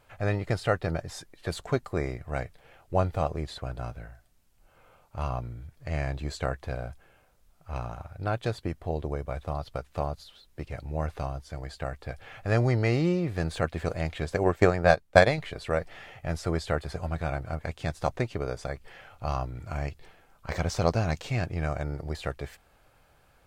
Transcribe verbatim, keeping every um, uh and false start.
And then you can start to just quickly, right, one thought leads to another. Um, and you start to uh, not just be pulled away by thoughts, but thoughts beget more thoughts, and we start to, and then we may even start to feel anxious, that we're feeling that, that anxious, right? And so we start to say, oh my God, I'm, I can't stop thinking about this. I, um, I, I got to settle down. I can't, you know, and we start to